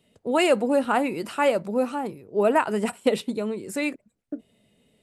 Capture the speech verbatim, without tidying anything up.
我也不会韩语，他也不会汉语，我俩在家也是英语，所以